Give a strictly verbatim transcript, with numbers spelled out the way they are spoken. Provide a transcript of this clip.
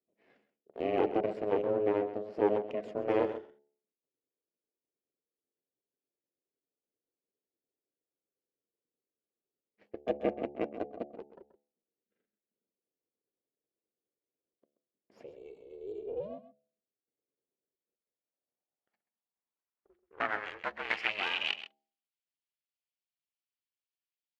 eh, aparece la luna, entonces saben que es una sí. Bueno, un poco más allá.